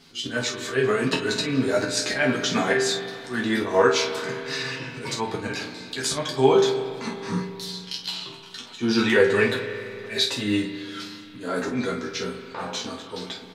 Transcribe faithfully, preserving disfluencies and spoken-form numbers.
There's natural flavour, interesting. Yeah, this can looks nice. Really large. Let's open it. It's not cold. Usually I drink iced tea, yeah, at room temperature, but not cold.